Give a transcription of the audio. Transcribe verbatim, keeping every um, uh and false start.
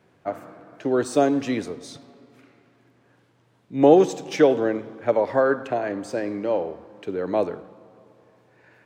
to her son Jesus. Most children have a hard time saying no to their mother.